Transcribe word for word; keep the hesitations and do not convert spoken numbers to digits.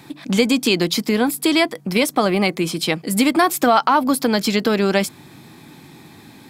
Для детей до четырнадцати лет – две с половиной тысячи. С девятнадцатого августа на территорию России